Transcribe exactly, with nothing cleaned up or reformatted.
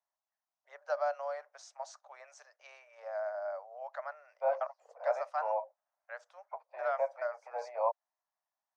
بيبدأ بقى ان هو يلبس ماسك وينزل ايه آه، وهو كمان يعرف كذا فن. عرفته؟ طلع في